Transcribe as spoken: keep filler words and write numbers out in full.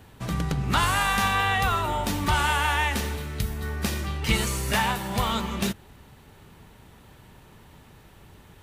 My, oh my, kiss that one.